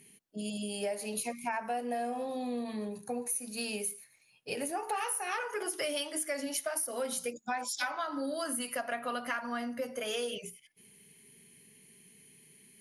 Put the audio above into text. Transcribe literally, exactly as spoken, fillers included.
E a gente acaba não, como que se diz? Eles não passaram pelos perrengues que a gente passou, de ter que baixar uma música para colocar no M P três.